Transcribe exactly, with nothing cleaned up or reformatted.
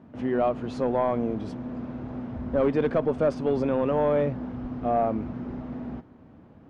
If you're out for so long, you just, you know, we did a couple of festivals in Illinois. Um,